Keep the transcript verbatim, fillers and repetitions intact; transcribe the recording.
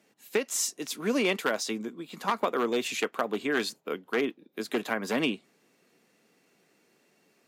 Fitz, it's really interesting. We can talk about the relationship probably here is a great, as good a time as any.